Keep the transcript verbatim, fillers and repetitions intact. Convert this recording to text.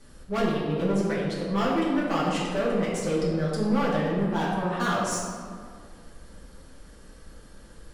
One evening it was arranged that Margaret and her father should go the next day to Milton Northern in the Platform House.